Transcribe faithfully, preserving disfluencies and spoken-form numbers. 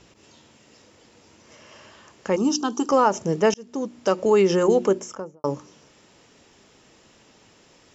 Конечно, ты классный, даже тут такой же опыт сказал.